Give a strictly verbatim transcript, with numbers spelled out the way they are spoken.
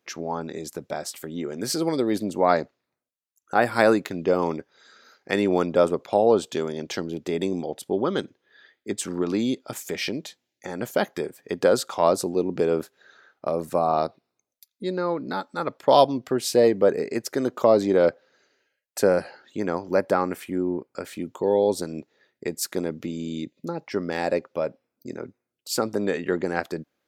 one is the best for you. And this is one of the reasons why I highly condone anyone does what Paul is doing in terms of dating multiple women. It's really efficient and effective. It does cause a little bit of, of uh, you know, not not a problem per se, but it's going to cause you to, to you know, let down a few a few girls, and it's going to be not dramatic, but you know, something that you're going to have to